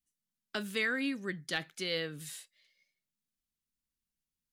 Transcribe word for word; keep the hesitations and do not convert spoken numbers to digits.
a very reductive